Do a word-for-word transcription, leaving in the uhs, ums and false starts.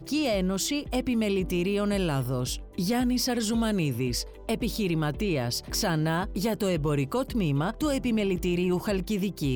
Ευρωπαϊκή Ένωση Επιμελητηρίων Ελλάδος. Γιάννης Αρζουμανίδης, επιχειρηματίας, ξανά για το εμπορικό τμήμα του Επιμελητηρίου Χαλκιδικής.